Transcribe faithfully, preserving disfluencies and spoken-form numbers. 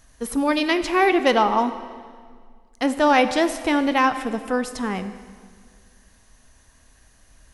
This morning I'm tired of it all, as though I just found it out for the first time.